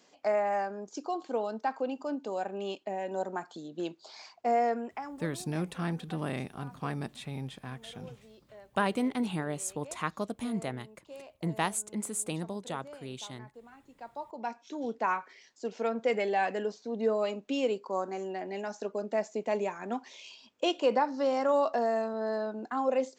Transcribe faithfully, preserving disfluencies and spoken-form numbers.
ehm, si confronta con i contorni eh, normativi. Ehm, è un There's no time to delay on climate change action. Biden and Harris will tackle the pandemic, invest in sustainable job creation. Una tematica poco battuta sul fronte del, dello studio empirico nel, nel nostro contesto italiano e che davvero eh, ha un respiro